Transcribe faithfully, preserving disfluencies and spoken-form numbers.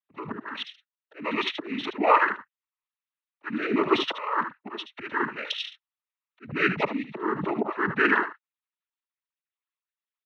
The rivers and other springs of water. The name of the star was bitterness. It made the water bitter.